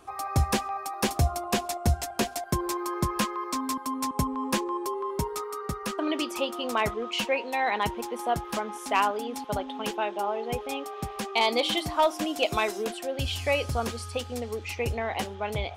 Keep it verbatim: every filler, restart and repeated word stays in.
I'm going to be taking my root straightener, and I picked this up from Sally's for like twenty-five dollars, I think. And this just helps me get my roots really straight, so I'm just taking the root straightener and running it